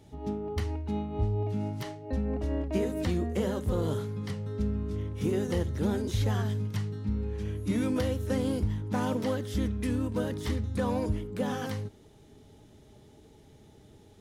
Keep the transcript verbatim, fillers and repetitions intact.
If you ever hear that gunshot, you may think about what you do, but you don't got